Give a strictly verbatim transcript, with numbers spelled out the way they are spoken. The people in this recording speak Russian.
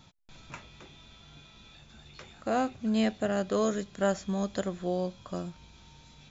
как мне продолжить просмотр в окко